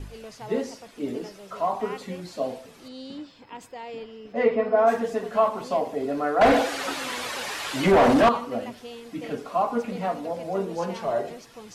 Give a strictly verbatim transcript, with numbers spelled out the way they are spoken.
This is copper two sulfate. Hey, Canada, I just said copper sulfate, am I right? You are not right, because copper can have more than one charge.